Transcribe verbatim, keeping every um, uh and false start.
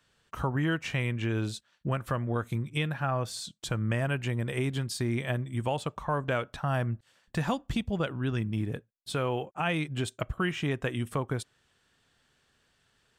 career changes, went from working in-house to managing an agency, and you've also carved out time to help people that really need it. So I just appreciate that you focus